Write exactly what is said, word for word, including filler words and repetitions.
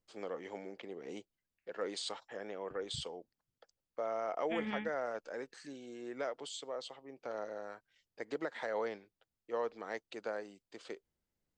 ان رأيهم ممكن يبقى ايه الرأي الصح يعني او الرأي الصواب. فاول امم. حاجه اتقالت لي لا بص بقى يا صاحبي، انت انت تجيب لك حيوان يقعد معاك كده يتفق